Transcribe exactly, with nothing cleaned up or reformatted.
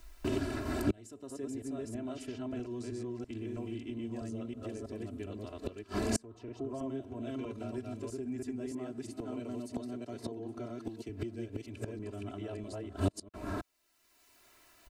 На истата седмица немаше предлози или нови имиња за директори биротаtori. Се очекуваме поне наредните седмици да имаат истовремено после тази одлука ќе биде информирана јавноста.